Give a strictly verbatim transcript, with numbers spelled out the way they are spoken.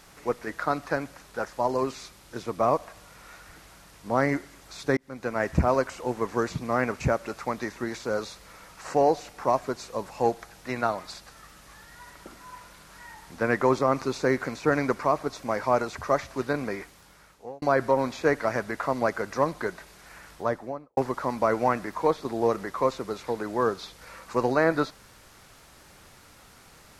what the content that follows is about. My statement in italics over verse nine of chapter twenty-three says, false prophets of hope denounced. Then it goes on to say, concerning the prophets, my heart is crushed within me. All my bones shake. I have become like a drunkard, like one overcome by wine, because of the Lord and because of his holy words. For the land is